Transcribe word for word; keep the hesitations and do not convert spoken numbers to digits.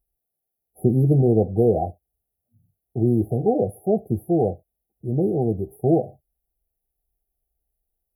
So even though they're there, we think, oh, it's forty-four. You might only get four.